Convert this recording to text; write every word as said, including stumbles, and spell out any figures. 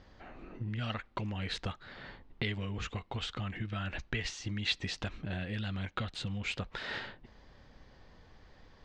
jarkkomaista, ei voi uskoa koskaan hyvään pessimististä elämänkatsomusta.